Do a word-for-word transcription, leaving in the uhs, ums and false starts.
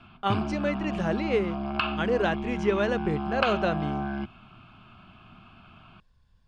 आमची मैत्री झालीये आणि रात्री जेवायला भेटणार आहोत आम्ही.